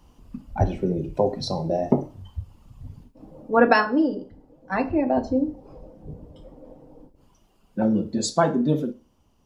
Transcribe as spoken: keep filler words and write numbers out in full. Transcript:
I just really need to focus on that. What about me? I care about you. Now look, despite the different